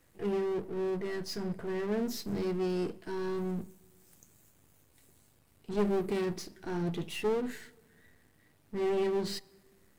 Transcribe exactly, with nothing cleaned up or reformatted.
we'll, we'll get some clearance. Maybe um, you will get uh, the truth. Maybe you will see